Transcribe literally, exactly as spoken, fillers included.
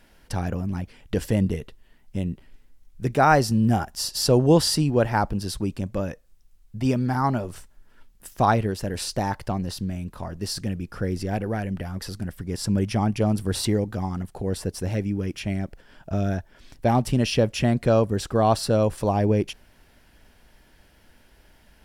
title and like defend it. And the guy's nuts. So we'll see what happens this weekend. But the amount of fighters that are stacked on this main card, this is going to be crazy. I had to write him down because I was going to forget somebody. John Jones versus Cyril Gane, of course. That's the heavyweight champ. Uh, Valentina Shevchenko versus Grasso, flyweight.